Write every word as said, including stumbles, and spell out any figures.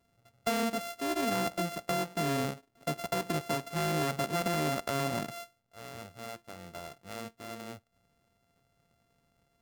And the studio is open. It's open for camera, but we're doing it early.